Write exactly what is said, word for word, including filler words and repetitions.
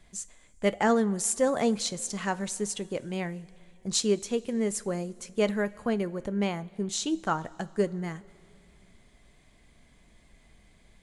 that Ellen was still anxious to have her sister get married, and she had taken this way to get her acquainted with a man whom she thought a good man.